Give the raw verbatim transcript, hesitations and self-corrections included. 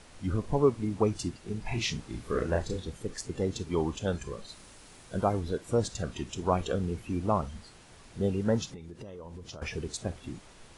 You have probably waited impatiently for a letter to fix the date of your return to us, and I was at first tempted to write only a few lines, merely mentioning the day on which I should expect you.